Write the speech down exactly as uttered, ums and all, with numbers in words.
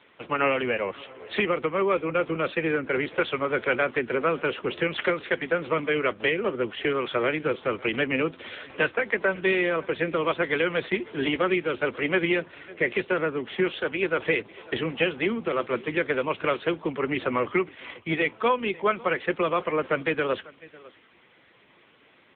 Manuel Oliveros. Sí, Bartomeu ha donat una sèrie d'entrevistes on ha declarat, entre d'altres qüestions, que els capitans van veure bé la reducció del salari des del primer minut. Destaca també el president del Barça que Leo Messi li va dir des del primer dia que aquesta reducció s'havia de fer. És un gest, diu, de la plantilla que demostra el seu compromís amb el club i de com i quan, per exemple, va parlar també de les